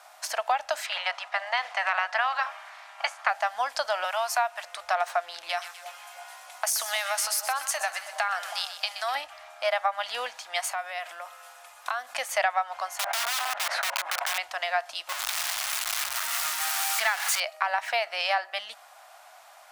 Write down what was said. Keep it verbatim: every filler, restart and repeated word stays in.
Nostro quarto figlio dipendente dalla droga è stata molto dolorosa per tutta la famiglia. Assumeva sostanze da vent'anni e noi eravamo gli ultimi a saperlo, anche se eravamo consapevoli del suo comportamento negativo. Grazie alla fede e al bellissimo